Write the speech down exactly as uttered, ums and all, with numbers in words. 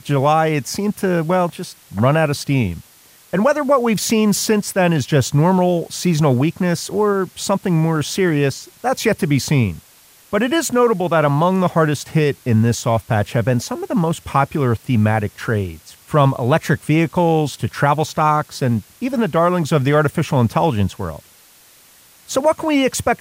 July, it seemed to, well, just run out of steam. And whether what we've seen since then is just normal seasonal weakness or something more serious, that's yet to be seen. But it is notable that among the hardest hit in this soft patch have been some of the most popular thematic trades, from electric vehicles to travel stocks and even the darlings of the artificial intelligence world. So what can we expect